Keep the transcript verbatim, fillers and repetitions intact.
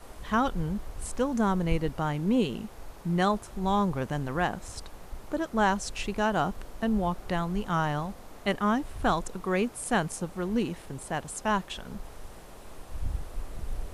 Houghton, still dominated by me, knelt longer than the rest, but at last she got up and walked down the aisle, and I felt a great sense of relief and satisfaction.